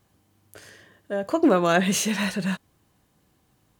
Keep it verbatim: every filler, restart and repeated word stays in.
Äh, gucken wir mal. Ich werde da